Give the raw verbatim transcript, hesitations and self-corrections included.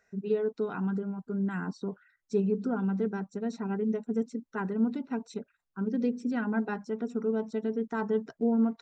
বিয়ারও তো আমাদের মতন না। সো যেহেতু আমাদের বাচ্চারা সারাদিন দেখা যাচ্ছে তাদের মতোই থাকছে, আমি তো দেখছি যে আমার বাচ্চাটা, ছোট বাচ্চাটা যে তাদের ওর মতো